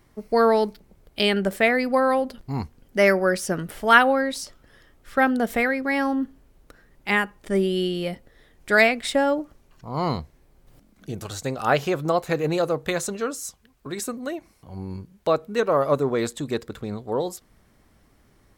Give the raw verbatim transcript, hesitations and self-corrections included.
world and the fairy world. Mm. There were some flowers from the fairy realm at the drag show. Mm. Interesting. I have not had any other passengers recently, um, but there are other ways to get between worlds.